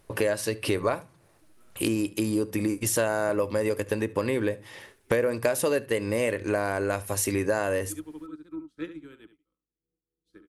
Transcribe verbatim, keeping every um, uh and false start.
Lo que hace es que va y, y utiliza los medios que estén disponibles. Pero en caso de tener la- las facilidades,